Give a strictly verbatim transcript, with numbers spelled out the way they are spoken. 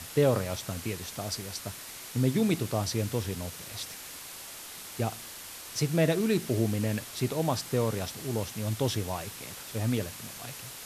teoria jostain tietystä asiasta, niin me jumitutaan siihen tosi nopeasti. Ja sitten meidän ylipuhuminen siitä omasta teoriasta ulos niin on tosi vaikeaa. Se on ihan mielettömän vaikeaa.